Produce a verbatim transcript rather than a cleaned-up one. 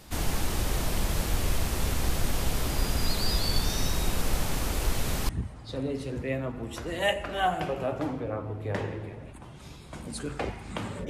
चलिए चलते हैं ना, पूछते हैं ना, बताता हूँ फिर आपको क्या है क्या नहीं।